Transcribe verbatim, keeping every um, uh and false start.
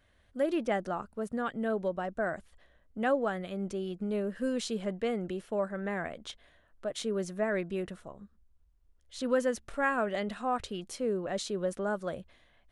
Lady Dedlock was not noble by birth. No one, indeed, knew who she had been before her marriage, but she was very beautiful. She was as proud and haughty, too, as she was lovely,